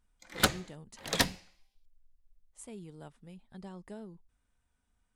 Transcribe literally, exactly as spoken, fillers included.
But you don't tell me. Say you love me, and I'll go.